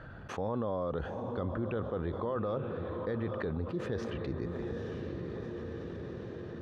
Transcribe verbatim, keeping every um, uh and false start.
Phone اور computer پر record اور edit کرنے کی فیسلٹی دیتے ہیں۔